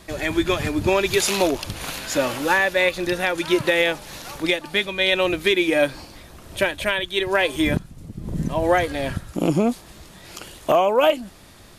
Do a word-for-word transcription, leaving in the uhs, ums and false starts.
And we're going and we're going to get some more. So live action, this is how we get down. We got the bigger man on the video, trying trying to get it right here. All right now. Mm-hmm. All right.